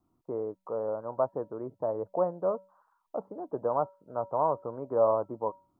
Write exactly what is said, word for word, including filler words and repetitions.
que con un pase de turista hay descuentos. O si no, te tomás, nos tomamos un micro tipo